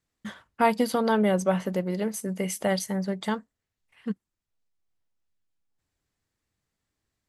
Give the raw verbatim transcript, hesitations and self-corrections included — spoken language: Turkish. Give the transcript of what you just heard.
Parkinson'dan biraz bahsedebilirim. Siz de isterseniz hocam.